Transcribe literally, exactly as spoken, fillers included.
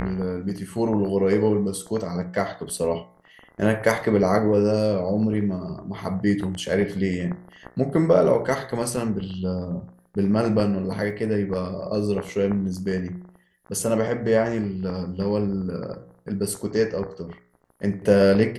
البيتي فور والغرايبة والبسكوت على الكحك بصراحة. أنا الكحك بالعجوة ده عمري ما ما حبيته، مش عارف ليه يعني. ممكن بقى لو كحك مثلا بال بالملبن ولا حاجة كده يبقى أظرف شوية بالنسبة لي. بس أنا بحب يعني ال- اللي هو ال- البسكوتات أكتر. أنت ليك